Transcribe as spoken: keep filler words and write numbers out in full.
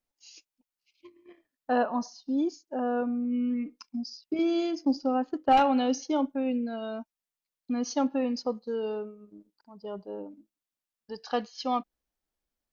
Heu, en Suisse, hem, en Suisse, on sort assez tard. On a aussi un peu une, heu, on a aussi un peu une sorte de, comment dire, de de tradition.